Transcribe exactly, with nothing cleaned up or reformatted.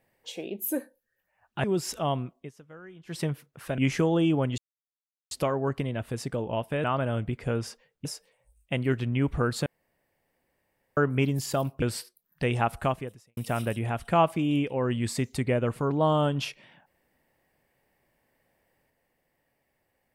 treats. I was um it's a very interesting phenomenon. Usually when you start working in a physical office, phenomenon because and you're the new person, or meeting some because they have coffee at the same time that you have coffee, or you sit together for lunch.